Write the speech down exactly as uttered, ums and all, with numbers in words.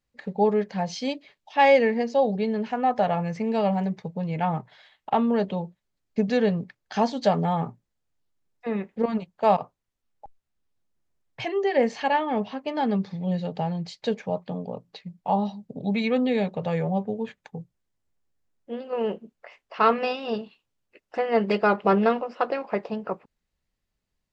그거를 다시 화해를 해서 우리는 하나다라는 생각을 하는 부분이랑 아무래도 그들은 가수잖아. 응. 그러니까 팬들의 사랑을 확인하는 부분에서 나는 진짜 좋았던 것 같아. 아, 우리 이런 얘기하니까 나 영화 보고 싶어. 음, 다음에 그냥 내가 만난 거 사들고 갈 테니까